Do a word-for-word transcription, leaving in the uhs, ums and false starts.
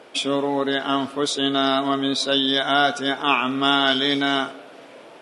شرور أنفسنا ومن سيئات أعمالنا